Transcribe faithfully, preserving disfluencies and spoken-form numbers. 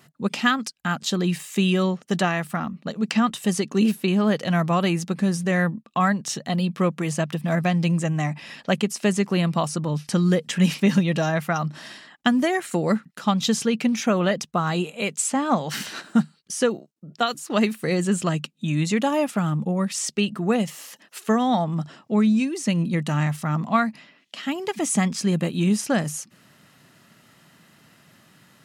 we can't actually feel the diaphragm. Like, we can't physically feel it in our bodies because there aren't any proprioceptive nerve endings in there. Like, it's physically impossible to literally feel your diaphragm, and therefore consciously control it by itself. So that's why phrases like use your diaphragm or speak with, from, or using your diaphragm are kind of essentially a bit useless.